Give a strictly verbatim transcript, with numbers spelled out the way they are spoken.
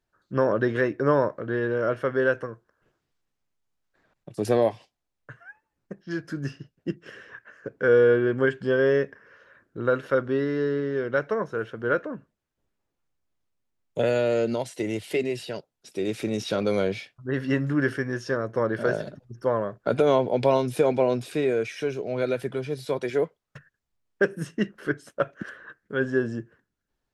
Non, les Grecs. Non, les l'alphabet latin. Faut savoir. J'ai tout dit. Euh, moi, je dirais l'alphabet latin. C'est l'alphabet latin. Heu, non, c'était les Phéniciens. C'était les Phéniciens, dommage. Mais ils viennent d'où les Phéniciens? Attends, elle est facile, Heu, cette histoire là. attends, en en parlant de fées en parlant de fées, heu, je suis chaud, on regarde la fée Clochette ce soir, tu es chaud? Vas-y, fais ça. Vas-y, vas-y.